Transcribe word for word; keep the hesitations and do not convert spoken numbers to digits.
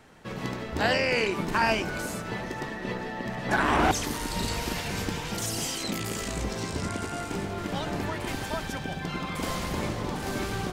Hey, Hanks! Unfreaking touchable!